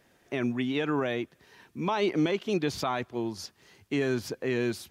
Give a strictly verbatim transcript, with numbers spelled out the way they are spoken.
and reiterate, my, making disciples is, is